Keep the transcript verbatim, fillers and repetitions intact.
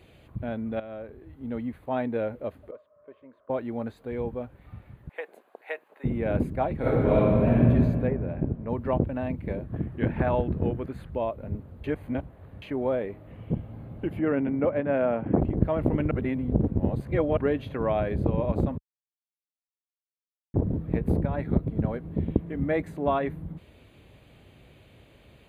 and uh, you know, you find a, a fishing spot you want to stay over, hit hit the uh, sky hook well, and just stay there. No dropping anchor. You're held over the spot and jiffna away. If you're in a, in a if you're coming from another or scale one bridge to rise or, or something, hit sky hook. You know, it it makes life